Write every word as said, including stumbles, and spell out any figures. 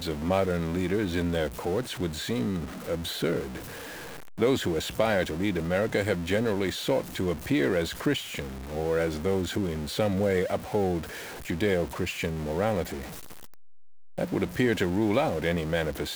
of modern leaders in their courts would seem absurd. Those who aspire to lead America have generally sought to appear as Christian or as those who in some way uphold Judeo-Christian morality. That would appear to rule out any manifestation